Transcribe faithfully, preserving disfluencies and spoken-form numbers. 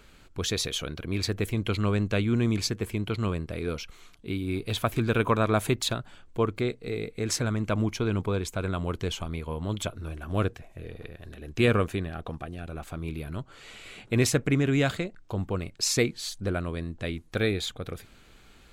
Pues es eso, entre mil setecientos noventa y uno y mil setecientos noventa y dos. Y es fácil de recordar la fecha porque eh, él se lamenta mucho de no poder estar en la muerte de su amigo Mozart, no en la muerte, eh, en el entierro, en fin, en acompañar a la familia, ¿no? En ese primer viaje compone seis de la noventa y tres, cuatrocientos.